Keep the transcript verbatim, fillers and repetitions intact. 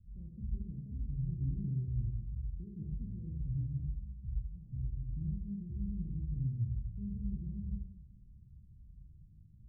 तो ऐसी कोई रकम अभी देनी नहीं थी। एक मैसेज लेना कहना था। मैं अपने बेटों की मदद करूंगा क्योंकि मैं जॉन का